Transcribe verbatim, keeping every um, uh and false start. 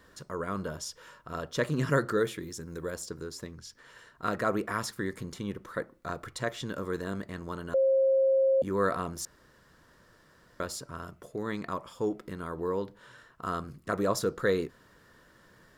around us, uh, checking out our groceries and the rest of those things. Uh, God, we ask for your continued pre- uh, protection over them and one another. Your um, us uh, pouring out hope in our world. Um, God, we also pray